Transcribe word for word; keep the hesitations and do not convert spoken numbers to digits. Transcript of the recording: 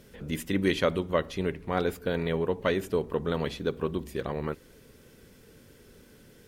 distribuie și aduc vaccinuri, mai ales că în Europa este o problemă și de producție la moment.